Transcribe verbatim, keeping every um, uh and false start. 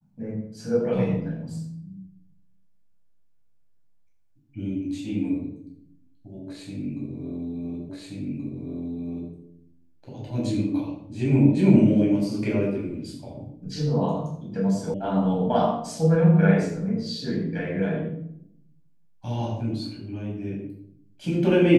で、それがはい。メインになります。うん、チーム、ボクシング、ボクシングと、あとはジムか。ジム、ジムももう今続けられてるんですか？ジムは行ってますよ。あの、まあ、そんなに多くないですけどね。週いっかいぐらい。ああー、でもそれぐらいで。筋トレメイ